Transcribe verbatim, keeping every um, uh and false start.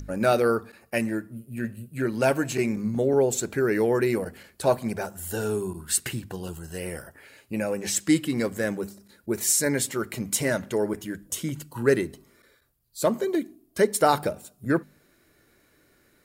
another, and you're you're you're leveraging moral superiority or talking about those people over there, you know, and you're speaking of them with with sinister contempt or with your teeth gritted. Something to take stock of. You're